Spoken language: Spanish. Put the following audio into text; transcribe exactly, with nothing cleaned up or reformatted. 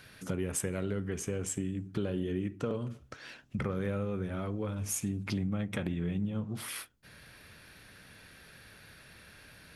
gustaría hacer algo que sea así, playerito, rodeado de agua, así, clima caribeño. Uf,